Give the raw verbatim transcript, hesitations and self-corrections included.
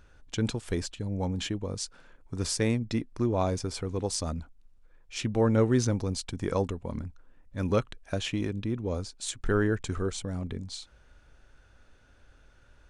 Gentle-faced young woman she was, with the same deep blue eyes as her little son. She bore no resemblance to the elder woman, and looked, as she indeed was, superior to her surroundings.